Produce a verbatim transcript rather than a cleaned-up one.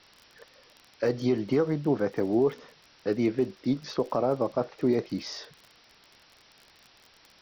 Ad d-yeldi Inuba tawwurt, ad ibedd Dil s uqrab ɣef tuyat-is.